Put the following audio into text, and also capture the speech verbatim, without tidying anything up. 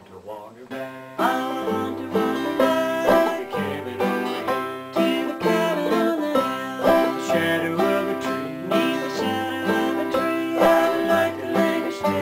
To wander back, I want to wander back to the cabin on the hill, to the cabin on the hill, the shadow of a tree, neath the shadow of a tree. I would like to linger still.